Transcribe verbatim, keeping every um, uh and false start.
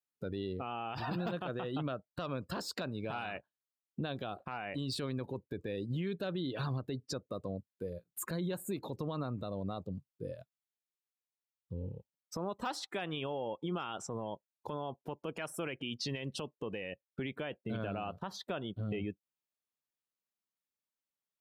たり、自分の中で今多分確かにが、はい、なんか印象に残ってて、言うたび、あ、また言っちゃったと思って、使いやすい言葉なんだろうなと思って。そう。その確かにを今、その、このポッドキャスト歴いちねんちょっとで振り返ってみたら、うん、確かにって言って、